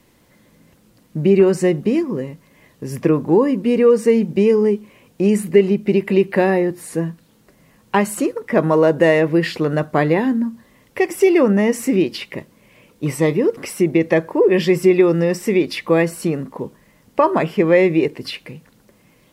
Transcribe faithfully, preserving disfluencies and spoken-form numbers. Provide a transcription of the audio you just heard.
Береза белая с другой березой белой издали перекликаются. Осинка молодая вышла на поляну, как зеленая свечка, и зовет к себе такую же зеленую свечку осинку, помахивая веточкой.